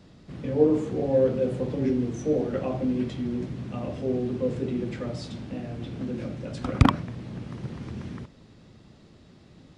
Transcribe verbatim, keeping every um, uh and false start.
In order for the foreclosure to move forward, I'll need to uh, hold both the deed of trust and the note. That's correct.